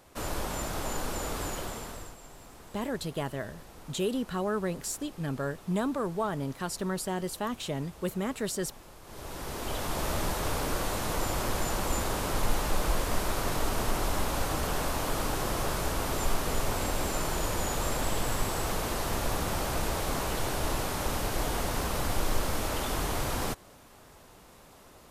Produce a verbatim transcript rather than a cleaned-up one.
Better together. J D Power ranks Sleep Number number one in customer satisfaction with mattresses.